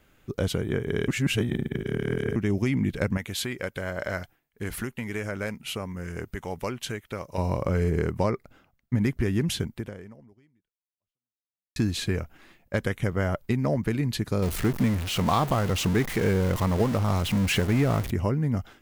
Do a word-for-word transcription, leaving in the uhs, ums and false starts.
Altså, jeg, jeg synes, at øh, det er urimeligt, at man kan se, at der er øh, flygtninge i det her land, som øh, begår voldtægter og øh, vold, men ikke bliver hjemsendt. Det der er enormt urimeligt. Samtidig ser, at der kan være enormt velintegrerede flygtninge, som arbejder, som ikke øh, render rundt og har sådan nogle sharia-agtige holdninger,